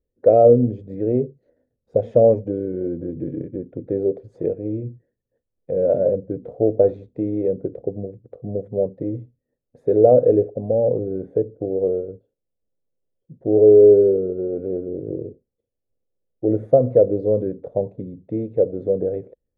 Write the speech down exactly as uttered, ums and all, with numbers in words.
calme, je dirais. Ça change de, de, de, de- de toutes les autres séries. Euh, un peu trop agitée, un peu trop, mou- trop mouvementée. Celle-là, elle est vraiment euh, faite pour, euh, pour, euh, le, pour le fan qui a besoin de tranquillité, qui a besoin de réflexion.